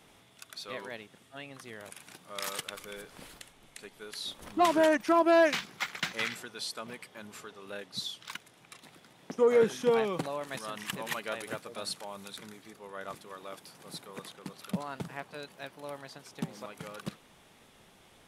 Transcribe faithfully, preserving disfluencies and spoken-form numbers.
So, get ready. Deploying in zero. Uh, have it take this. Drop it! Drop it! Aim for the stomach and for the legs. Show your show! Lower my Run. Oh my god, we got the best spawn. There's gonna be people right off to our left. Let's go, let's go, let's go. Hold on, I have to, I have to lower my sensitivity. Oh my god.